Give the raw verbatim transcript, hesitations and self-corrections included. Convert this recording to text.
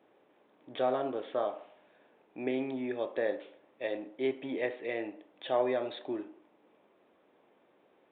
Jalan Besar Meng Yew Hotel and A P S N Chaoyang School